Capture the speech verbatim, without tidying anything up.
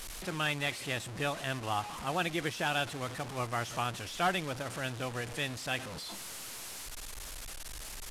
To my next guest, Bill Embla, I want to give a shout out to a couple of our sponsors, starting with our friends over at Finn Cycles.